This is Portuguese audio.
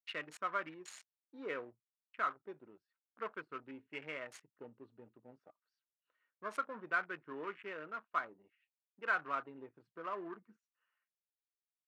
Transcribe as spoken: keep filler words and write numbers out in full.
Michele Savariz e eu, Thiago Pedruzzi, professor do I F R S Campus Bento Gonçalves. Nossa convidada de hoje é Ana Faides, graduada em Letras pela U R G S,